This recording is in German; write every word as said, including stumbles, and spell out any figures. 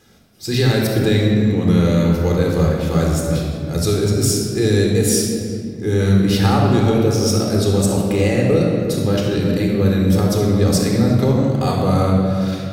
Sicherheitsbedenken oder whatever, ich weiß es nicht. Also es ist, äh, es, äh, ich habe gehört, dass es sowas auch gäbe, zum Beispiel in England, bei den Fahrzeugen, die aus England kommen, aber